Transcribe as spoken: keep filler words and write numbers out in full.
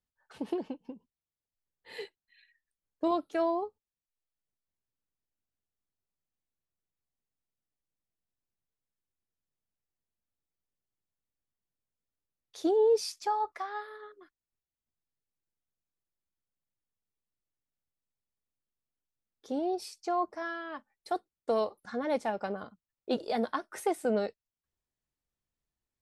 東京。錦糸町か。錦糸町か。ちょっと離れちゃうかな。い、あの、アクセスの、